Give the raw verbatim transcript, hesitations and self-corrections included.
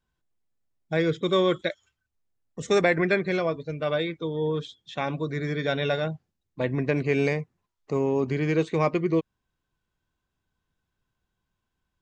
भाई उसको तो टे- उसको तो बैडमिंटन खेलना बहुत पसंद था भाई, तो वो शाम को धीरे धीरे जाने लगा बैडमिंटन खेलने। तो धीरे धीरे उसके वहाँ पे भी दोस्त।